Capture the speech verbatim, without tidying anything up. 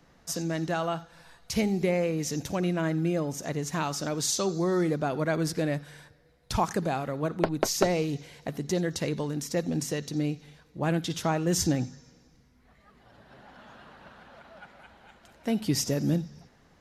Nelson Mandela ten days and twenty-nine meals at his house, and I was so worried about what I was going to talk about or what we would say at the dinner table. And Stedman said to me, "Why don't you try listening?" Thank you, Stedman.